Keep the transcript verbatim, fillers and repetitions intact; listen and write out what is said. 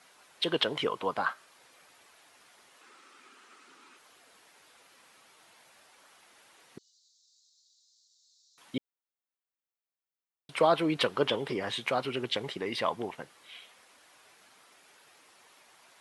这个整体有多大？抓住一整个整体，还是抓住这个整体的一小部分？